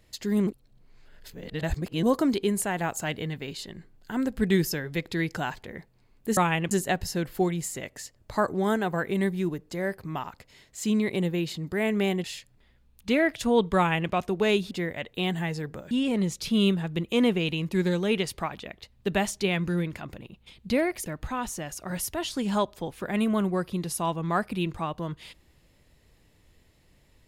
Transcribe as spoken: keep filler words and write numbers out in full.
Stream. Welcome to Inside Outside Innovation. I'm the producer, Victory Clafter. This is episode forty-six, part one of our interview with Derek Mock, Senior Innovation Brand Manager. Derek told Brian about the way he at Anheuser-Busch. He and his team have been innovating through their latest project, the Best Damn Brewing Company. Derek's their process are especially helpful for anyone working to solve a marketing problem.